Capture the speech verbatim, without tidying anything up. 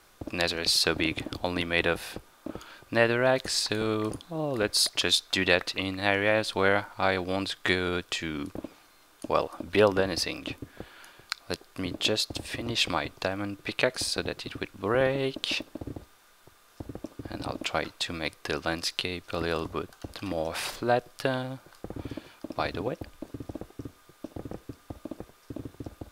Nether is so big, only made of netherrack, so oh, let's just do that in areas where I won't go to, well, build anything. Let me just finish my diamond pickaxe so that it would break, and I'll try to make the landscape a little bit more flat, uh, by the way.